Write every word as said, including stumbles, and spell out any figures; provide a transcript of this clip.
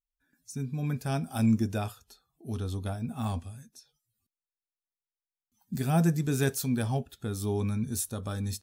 sind momentan angedacht oder sogar in Arbeit. Gerade die Besetzung der Hauptpersonen ist dabei nicht